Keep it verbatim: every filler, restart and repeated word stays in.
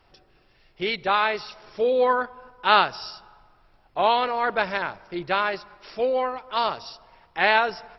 He dies for us, on our behalf. He dies for us as